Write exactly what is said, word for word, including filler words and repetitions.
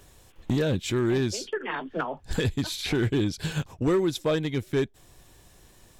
Yeah, it sure is. International. It sure is. Where was Finding a Fit